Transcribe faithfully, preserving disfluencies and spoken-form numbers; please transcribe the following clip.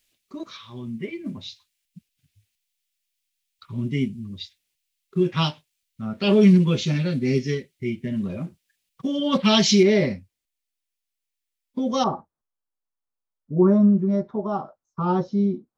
그 가운데 있는 것이다. 가운데 있는 것이다. 그 다 어, 따로 있는 것이 아니라 내재되어 있다는 거예요. 토사시에 토가 오행 중에 토가 사시